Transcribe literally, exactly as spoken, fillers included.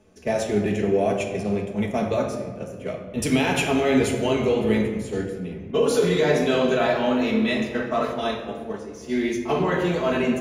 Casio digital watch is only twenty-five bucks and it does the job. And to match, I'm wearing this one gold ring from Serge the New. Most of you guys know that I own a men's hair product line called Forte Series. I'm working on an